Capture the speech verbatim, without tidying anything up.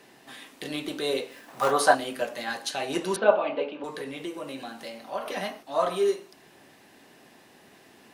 Trinity पे भरोसा नहीं करते हैं। अच्छा, ये दूसरा पॉइंट है कि वो ट्रिनिटी को नहीं मानते हैं। और क्या है, और ये